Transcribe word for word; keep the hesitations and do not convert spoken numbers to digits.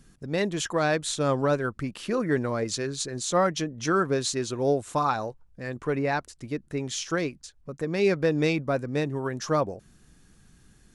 The men described some rather peculiar noises, and Sergeant Jervis is an old file and pretty apt to get things straight, but they may have been made by the men who were in trouble.